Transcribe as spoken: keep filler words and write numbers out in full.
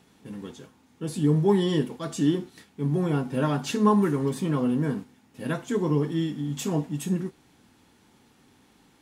되는 거죠. 그래서 연봉이 똑같이 연봉이 한 대략 한 칠만 불 정도 수익 나가려면 대략적으로 이 이천육백